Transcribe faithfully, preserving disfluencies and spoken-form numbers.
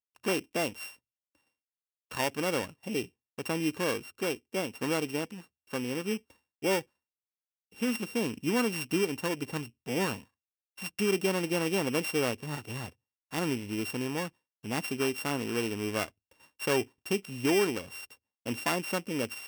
Great, thanks. Call up another one. Hey, what time do you close? Great, thanks. Remember that example from the interview? Well, here's the thing. You want to just do it until it becomes boring. Just do it again and again and again. Eventually you're like, oh, God, I don't need to do this anymore. And that's a great sign that you're ready to move up. So take your list and find something that's